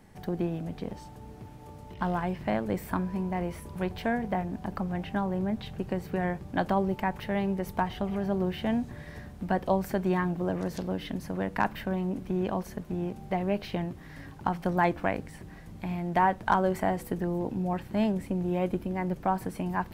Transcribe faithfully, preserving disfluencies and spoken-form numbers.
two D images. A live file is something that is richer than a conventional image because we are not only capturing the spatial resolution but also the angular resolution. So we're capturing the, also the direction of the light rays, and that allows us to do more things in the editing and the processing after